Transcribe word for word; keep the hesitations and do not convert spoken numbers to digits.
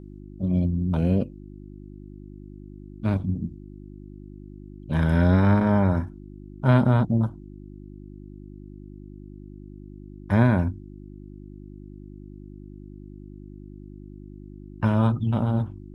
อืมเหมือนอืมอ่าอ่าอ่าอ่าอ่าอ่าอ่า